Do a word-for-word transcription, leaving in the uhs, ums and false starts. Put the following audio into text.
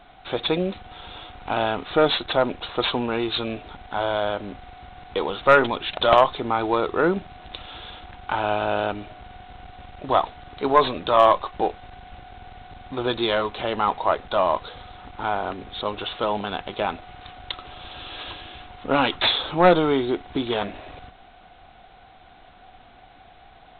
fitting. Um, first attempt, for some reason, um, it was very much dark in my workroom. Um, well, it wasn't dark, but the video came out quite dark, um, so I'm just filming it again. Right, where do we begin?